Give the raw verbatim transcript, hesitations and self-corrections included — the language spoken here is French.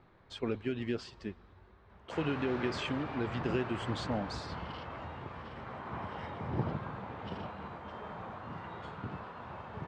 sur la biodiversité. Trop de dérogations la videraient de son sens.